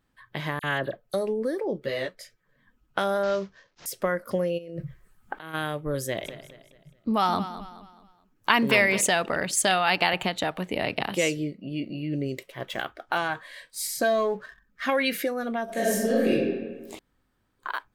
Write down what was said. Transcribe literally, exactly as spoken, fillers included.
I had a little bit of sparkling uh, rosé. Well, I'm very sober, so I got to catch up with you, I guess. Yeah, you, you, you need to catch up. Uh, so how are you feeling about this movie?